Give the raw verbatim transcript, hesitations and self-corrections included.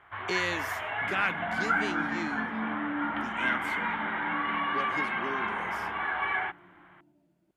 Is God giving you the answer, what his word is?